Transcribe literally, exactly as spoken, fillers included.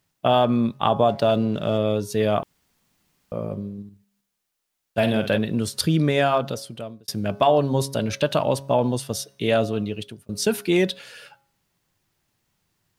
ähm, aber dann äh, sehr ähm, deine, deine Industrie mehr, dass du da ein bisschen mehr bauen musst, deine Städte ausbauen musst, was eher so in die Richtung von Civ geht.